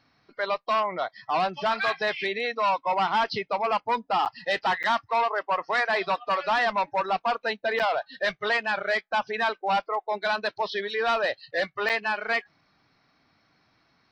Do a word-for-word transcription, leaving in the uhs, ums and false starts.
pelotón, avanzando definido. Kobayashi tomó la punta, Etagap corre por fuera y doctor Diamond por la parte interior, en plena recta final, cuatro con grandes posibilidades, en plena recta